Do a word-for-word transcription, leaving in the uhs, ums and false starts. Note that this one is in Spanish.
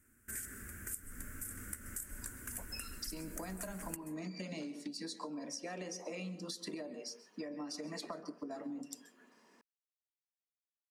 Se encuentran comúnmente en edificios comerciales e industriales y almacenes particularmente.